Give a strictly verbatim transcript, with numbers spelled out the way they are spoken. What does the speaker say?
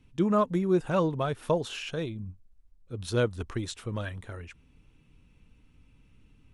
"Do not be withheld by false shame," observed the priest for my encouragement.